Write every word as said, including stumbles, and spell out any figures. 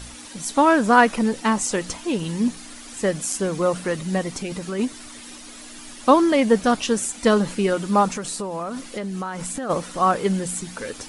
"As far as I can ascertain," said Sir Wilfrid meditatively, "only the Duchess Delafield Montresor and myself are in the secret.